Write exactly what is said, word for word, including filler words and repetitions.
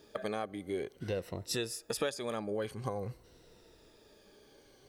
and I'll be good. Definitely. Just especially when I'm away from home.